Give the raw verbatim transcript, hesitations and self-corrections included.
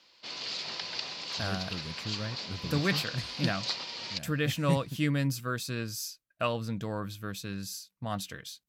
Uh, the Witcher, right? The, the Witcher, Witcher you know, yeah. Traditional humans versus elves and dwarves versus monsters.